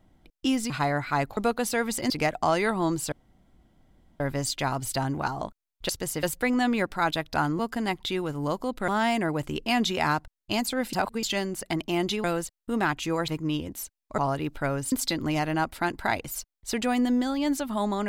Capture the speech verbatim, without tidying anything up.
Easy to hire high or book a service in to get all your home service jobs done well. Just specific, just bring them your project done. We'll connect you with a local pro line or with the Angie app. Answer a few questions, and Angie pros who match your needs or quality pros instantly at an upfront price. So join the millions of homeowners